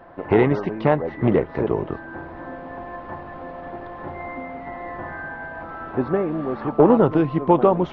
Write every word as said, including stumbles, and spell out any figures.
Helenistik kent Milet'te doğdu. Onun adı Hippodamus